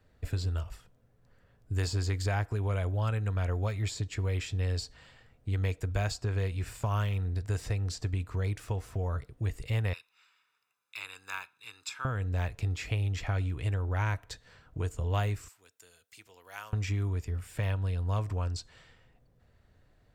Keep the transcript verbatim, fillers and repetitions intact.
Enough is enough. This is exactly what I wanted, no matter what your situation is. You make the best of it. You find the things to be grateful for within it. And in that, in turn, that can change how you interact with the life, with the people around you, with your family and loved ones.